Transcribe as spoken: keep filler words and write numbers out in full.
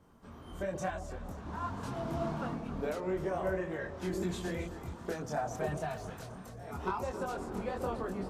Fantastic. Absolutely. There we go. Heard it here. Houston Street. Fantastic. Fantastic. You guys saw us, you guys saw us for Houston.